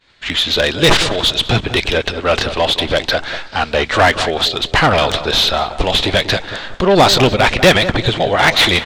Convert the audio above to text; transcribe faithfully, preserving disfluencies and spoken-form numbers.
produces a lift force that's perpendicular to the relative velocity vector and a drag force that's parallel to this uh, velocity vector. But all that's a little bit academic, because what we're actually